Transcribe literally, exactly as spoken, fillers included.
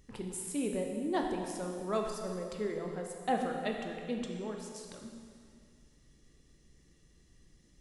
I can see that nothing so gross or material has ever entered into your system.